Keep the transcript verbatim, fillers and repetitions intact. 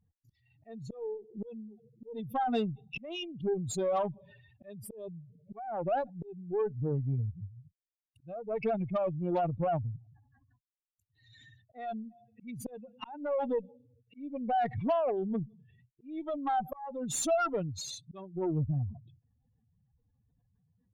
And so when, when he finally came to himself and said, wow, that didn't work very good. That, that kind of caused me a lot of problems. And he said, I know that even back home, even my father's servants don't go without.